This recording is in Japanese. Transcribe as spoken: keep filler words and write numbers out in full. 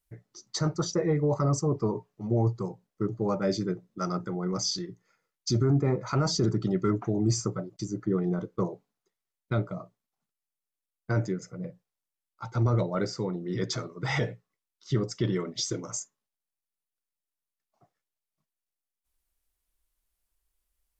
ちゃんとした英語を話そうと思うと文法は大事だなって思いますし、自分で話してる時に文法ミスとかに気づくようになると、なんか、なんていうんですかね、頭が悪そうに見えちゃうので、気をつけるようにしてます。